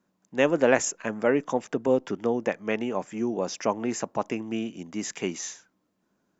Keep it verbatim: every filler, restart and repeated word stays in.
Nevertheless, I am very comfortable to know that many of you were strongly supporting me in this case.